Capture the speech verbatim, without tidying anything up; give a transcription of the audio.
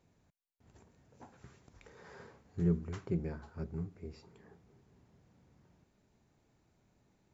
люблю тебя одну песню